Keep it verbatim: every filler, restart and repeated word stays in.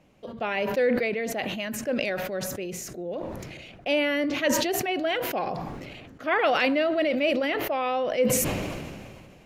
by third graders at Hanscom Air Force Space School and has just made landfall. Carl, I know when it made landfall, it's